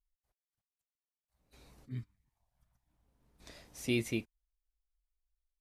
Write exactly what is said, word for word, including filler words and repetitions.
Mm. Sí, sí,